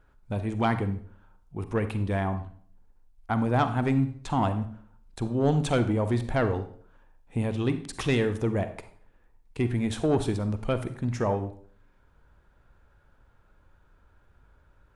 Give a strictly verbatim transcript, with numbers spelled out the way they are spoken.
that his wagon was breaking down, and without having time to warn Toby of his peril, he had leaped clear of the wreck, keeping his horses under perfect control.